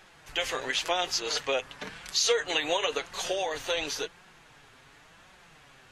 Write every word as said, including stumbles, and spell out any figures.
different responses, but certainly one of the core things that